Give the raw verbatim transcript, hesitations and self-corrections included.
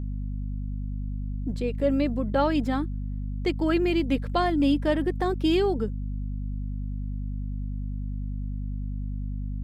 जेकर में बुड्ढा होई जांऽ ते कोई मेरी दिक्ख भाल नेईं करग तां केह् होग?